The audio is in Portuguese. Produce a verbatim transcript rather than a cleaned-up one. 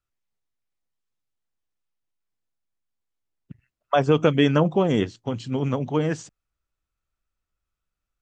Mas eu também não conheço, continuo não conhecendo.